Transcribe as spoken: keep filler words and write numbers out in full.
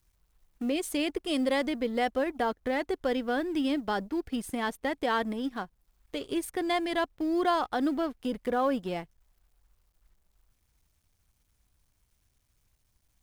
में सेह्त केंदरै दे बिल्लै पर डाक्टरै ते परिवहन दियें बाद्धू फीसें आस्तै त्यार नेईं हा, ते इस कन्नै मेरा पूरा अनुभव किरकिरा होई गेआ ऐ।